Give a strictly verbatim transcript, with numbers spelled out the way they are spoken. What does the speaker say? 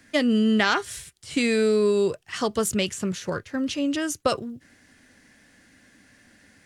enough to help us make some short-term changes, but